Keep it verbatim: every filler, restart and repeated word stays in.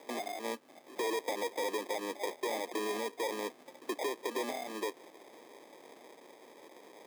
solo quando sarebbe in amministrazione, quindi mettermi su queste domande